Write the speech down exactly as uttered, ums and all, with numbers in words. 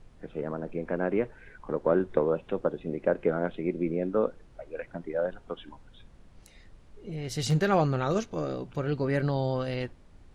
que se llaman aquí en Canarias, con lo cual todo esto parece indicar que van a seguir viniendo en mayores cantidades en los próximos meses. Eh, ¿Se sienten abandonados por, por el gobierno eh,